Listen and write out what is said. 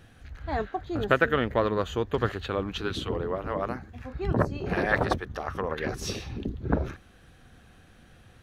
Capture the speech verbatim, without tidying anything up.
Eh, un pochino. Aspetta sì. Che lo inquadro da sotto perché c'è la luce del sole, guarda, guarda. Un pochino sì. Eh, che spettacolo, ragazzi.